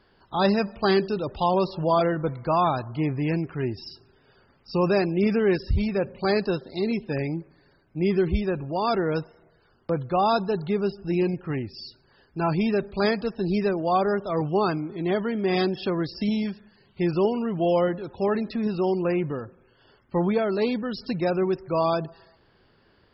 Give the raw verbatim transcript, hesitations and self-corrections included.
I have planted, Apollos watered, but God gave the increase. So then, neither is he that planteth anything, neither he that watereth, but God that giveth the increase. Now he that planteth and he that watereth are one, and every man shall receive his own reward according to his own labor. For we are laborers together with God.